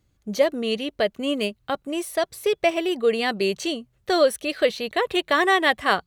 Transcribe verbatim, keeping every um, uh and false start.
जब मेरी पत्नी ने अपनी सबसे पहली गुड़ियाँ बेचीं तो उसकी खुशी का ठिकाना न था।